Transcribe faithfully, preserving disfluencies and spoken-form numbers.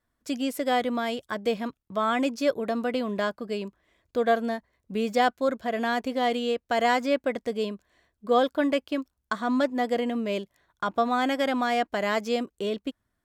പോർച്ചുഗീസുകാരുമായി അദ്ദേഹം വാണിജ്യ ഉടമ്പടി ഉണ്ടാക്കുകയും തുടർന്ന് ബീജാപ്പൂർ ഭരണാധികാരിയെ പരാജയപ്പെടുത്തുകയും ഗോൽക്കൊണ്ടയ്ക്കും അഹമ്മദ്നഗറിനും മേൽ അപമാനകരമായ പരാജയം ഏൽപ്പി